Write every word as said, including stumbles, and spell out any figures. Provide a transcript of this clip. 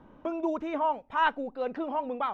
มึงดูที่ห้องผ้ากูเกินครึ่งห้องมึงเปล่า